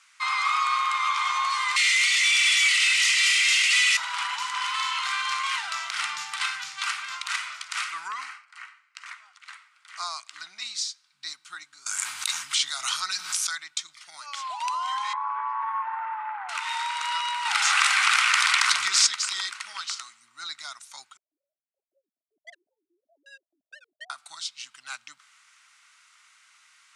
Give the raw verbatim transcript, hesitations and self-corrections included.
Lanice did pretty good. She got one hundred thirty-two points. Oh. You need sixty-eight. Now, to get sixty-eight points, though, you really got to focus. Five questions you cannot do.